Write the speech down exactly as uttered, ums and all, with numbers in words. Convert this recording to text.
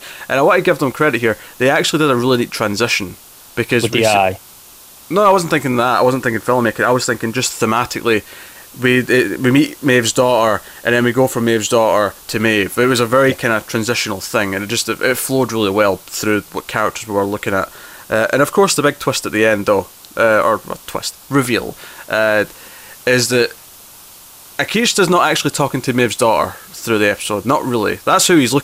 And I want to give them credit here. They actually did a really neat transition. Because With the eye. No, I wasn't thinking that. I wasn't thinking filmmaking. I was thinking just thematically. We it, we meet Maeve's daughter, and then we go from Maeve's daughter to Maeve. It was a very kind of transitional thing, and it just it, it flowed really well through what characters we were looking at. Uh, and of course, the big twist at the end, though, uh, or well, twist reveal, uh, is that Akishta's not actually talking to Maeve's daughter through the episode. Not really. That's who he's looking